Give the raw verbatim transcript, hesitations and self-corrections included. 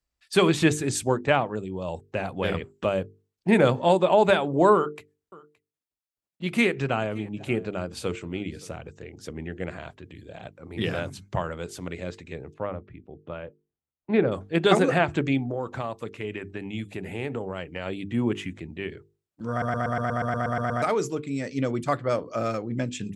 So it's just, it's worked out really well that way. Yeah. But, you know, all the, all that work, you can't deny, I mean, you can't deny the social media side of things. I mean, you're going to have to do that. I mean, yeah. that's part of it. Somebody has to get in front of people, but you know, it doesn't have to be more complicated than you can handle right now. You do what you can do. Right. I was looking at, you know, we talked about, uh, we mentioned